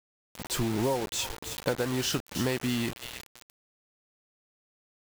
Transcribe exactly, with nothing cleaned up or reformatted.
to road, and then you should maybe